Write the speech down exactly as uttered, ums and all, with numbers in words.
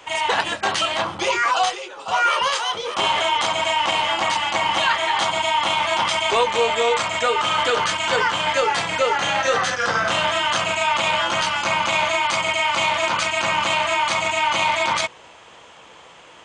Go, go, go, go, go, go, go, go, go.